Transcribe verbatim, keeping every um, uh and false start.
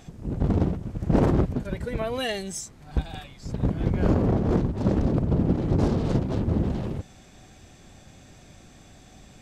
Gotta clean my lens. Ah, you said it. There we go.